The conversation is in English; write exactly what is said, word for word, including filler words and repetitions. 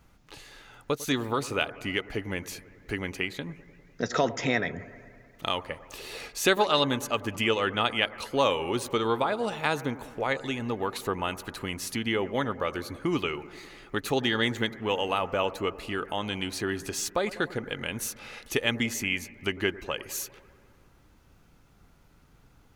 What's the reverse of that? Do you get pigment pigmentation? That's called tanning. Okay. Several elements of the deal are not yet closed, but a revival has been quietly in the works for months between Studio Warner Brothers and Hulu. We're told the arrangement will allow Belle to appear on the new series despite her commitments to N B C's The Good Place.